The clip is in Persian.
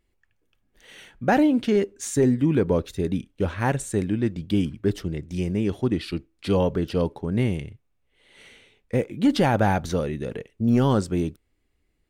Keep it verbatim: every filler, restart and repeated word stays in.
برای اینکه سلول باکتری یا هر سلول دیگه‌ای بتونه دی ان ای خودش رو جابجا کنه یه جعبه ابزاری داره، نیاز به یک